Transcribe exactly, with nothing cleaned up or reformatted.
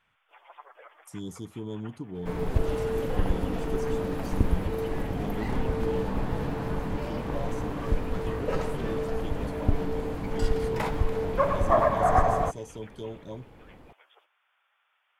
Sim, esse filme é muito bom, né? Esse filme também, acho que assisti no cinema. É muito bom. Ele passa aquelas diferentes figuras falando, essa, essa sensação, porque é um, é um